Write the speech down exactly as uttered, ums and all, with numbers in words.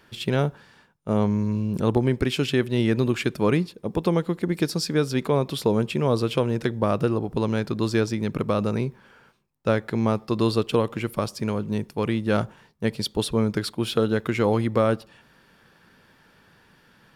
čina, um, lebo mi prišlo, že je v nej jednoduchšie tvoriť a potom ako keby, keď som si viac zvykol na tú slovenčinu a začal v nej tak bádať, lebo podľa mňa je to dosť jazyk neprebádaný, tak ma to dosť začalo akože fascinovať v nej tvoriť a nejakým spôsobom tak skúšať akože ohýbať.